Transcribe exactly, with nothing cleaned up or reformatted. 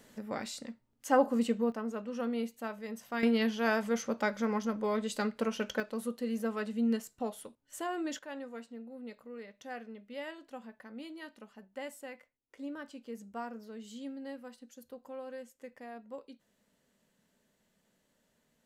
Właśnie. Całkowicie było tam za dużo miejsca, więc fajnie, że wyszło tak, że można było gdzieś tam troszeczkę to zutylizować w inny sposób. W samym mieszkaniu właśnie głównie króluje czerń, biel, trochę kamienia, trochę desek. Klimacik jest bardzo zimny właśnie przez tą kolorystykę, bo i